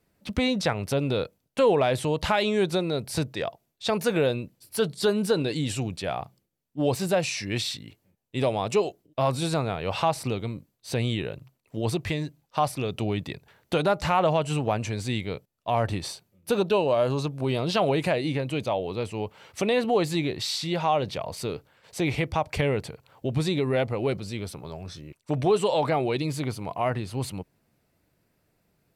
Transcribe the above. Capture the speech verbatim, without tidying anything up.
就毕竟讲真的，对我来说，他音乐真的是屌。像这个人，这真正的艺术家，我是在学习，你懂吗？就啊，就这样讲，有 hustler 跟生意人，我是偏 hustler 多一点。对，但他的话就是完全是一个 artist， 这个对我来说是不一样。就像我一开始一开始最早我在说 ，Finesse Boy 是一个嘻哈的角色，是一个 hip hop character， 我不是一个 rapper， 我也不是一个什么东西，我不会说哦，看我一定是个什么 artist 或什么。